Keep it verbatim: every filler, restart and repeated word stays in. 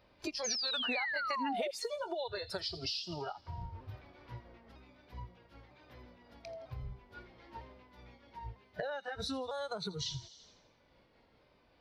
Ki çocukların kıyafetlerinin hepsini mi bu odaya taşımış Nurhan? Evet, hepsini odaya taşımış.